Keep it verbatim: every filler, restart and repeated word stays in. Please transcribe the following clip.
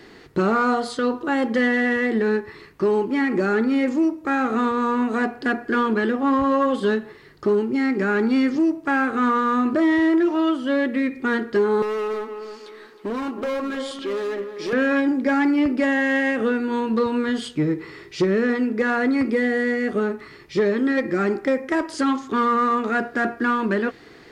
Passe auprès d'elle, combien gagnez-vous par an, rataplan, belle rose, combien gagnez-vous par an, belle rose du printemps. Mon beau monsieur, je ne gagne guère, mon beau monsieur, je ne gagne guère, je ne gagne que quatre cents francs, rataplan, belle rose.